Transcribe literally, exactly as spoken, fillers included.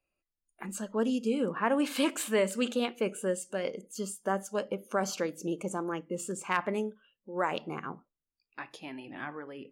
And it's like, what do you do? How do we fix this? We can't fix this, but it's just, that's what, it frustrates me because I'm like, this is happening right now. I can't even, I really,